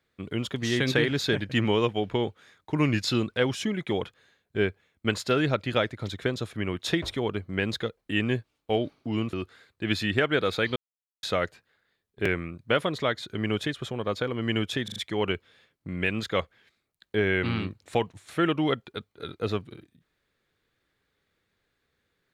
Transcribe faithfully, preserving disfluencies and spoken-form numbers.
ønsker vi ikke talesætte de måder, hvorpå kolonitiden er usynliggjort, øh, men stadig har direkte konsekvenser for minoritetsgjorte mennesker inde og udenfor. Det vil sige, her bliver der altså ikke noget sagt. Øh, hvad for en slags minoritetspersoner, der taler med minoritetsgjorte mennesker? Øh, mm. for, føler du, at, at, at altså...